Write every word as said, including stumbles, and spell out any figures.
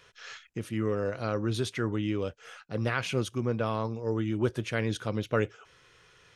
If you were a resistor, were you a, a nationalist Kuomintang, or were you with the Chinese Communist Party?